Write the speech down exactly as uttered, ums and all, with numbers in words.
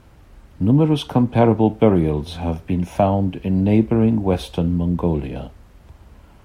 Numerous comparable burials have been found in neighboring Western Mongolia.